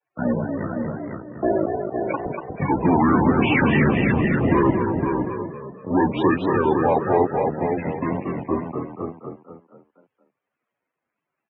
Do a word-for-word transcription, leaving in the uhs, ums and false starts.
Websites that are pop up, pop up.